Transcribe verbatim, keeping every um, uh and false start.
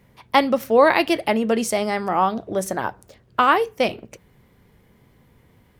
And before I get anybody saying I'm wrong, listen up. I think